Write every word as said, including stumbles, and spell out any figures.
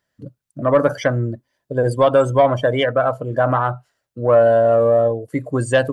انا برضك عشان الاسبوع ده اسبوع مشاريع بقى في الجامعه و... وفي كويزات